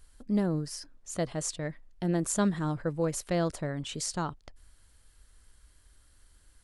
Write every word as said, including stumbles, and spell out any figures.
"Knows," said Hester, and then somehow her voice failed her and she stopped.